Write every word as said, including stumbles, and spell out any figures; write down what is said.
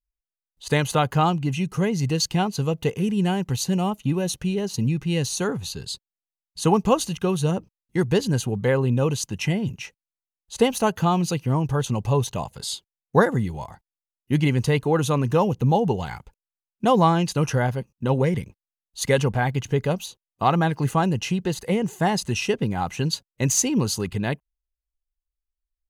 Stamps dot com gives you crazy discounts of up to eighty-nine percent off U S P S and U P S services. So when postage goes up, your business will barely notice the change. Stamps dot com is like your own personal post office, wherever you are. You can even take orders on the go with the mobile app. No lines, no traffic, no waiting. Schedule package pickups, automatically find the cheapest and fastest shipping options, and seamlessly connect